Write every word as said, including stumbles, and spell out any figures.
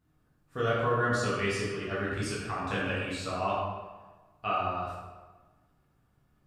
for that program. So basically every piece of content that you saw, uh,